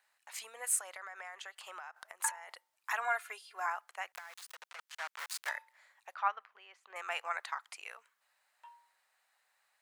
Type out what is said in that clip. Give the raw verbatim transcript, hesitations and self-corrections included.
A few minutes later, my manager came up and said, "I don't want to freak you out, but that guy just took a picture of your skirt. I called the police and they might want to talk to you."